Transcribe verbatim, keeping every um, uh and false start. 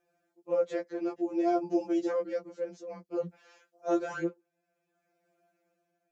project करना पुणे मुंबई जहाँ भी आपके फ्रेंड्स हो वहाँ पर अगर